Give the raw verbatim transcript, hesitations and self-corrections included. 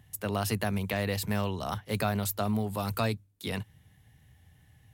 sitä, minkä edes me ollaan, eikä ainoastaan muu, vaan kaikkien